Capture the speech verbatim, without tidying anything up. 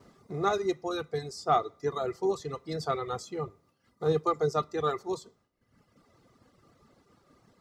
Nadie puede pensar Tierra del Fuego si no piensa la nación. Nadie puede pensar Tierra del Fuego si...